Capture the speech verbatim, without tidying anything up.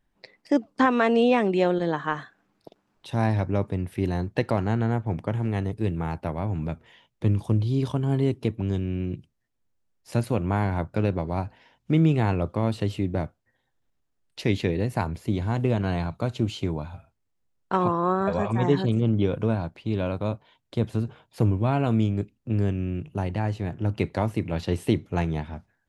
คือทำอันนี้อย่างเดียวเลยเหรอคะใช่ครับเราเป็นฟรีแลนซ์แต่ก่อนหน้านั้นนะผมก็ทำงานอย่างอื่นมาแต่ว่าผมแบบเป็นคนที่ค่อนข้างที่จะเก็บเงินสัดส่วนมากครับก็เลยแบบว่าไม่มีงานแล้วก็ใช้ชีวิตแบบเฉยๆได้สามสี่ห้าเดือนอะไรครับก็ชิวๆอะครับอ๋อเพราะแต่ว่าเข้าใจไม่ได้ใช้เข้าใจเงินเยอะด้วยครับพี่แล้วเราก็เก็บสสมมุติว่าเรามีเงินเงินรายได้ใช่ไหมเราเก็บเก้าสิบเราใช้สิบอะไรเงี้ยครับ